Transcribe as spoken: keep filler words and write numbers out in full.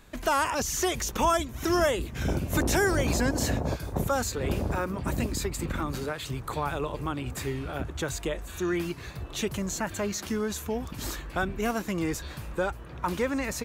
That a six point three for two reasons. Firstly, um, I think sixty pounds was actually quite a lot of money to uh, just get three chicken satay skewers for. Um, the other thing is that I'm giving it a